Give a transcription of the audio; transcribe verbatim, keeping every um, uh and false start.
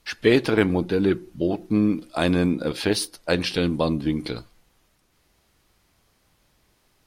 Spätere Modelle boten einen fest einstellbaren Winkel.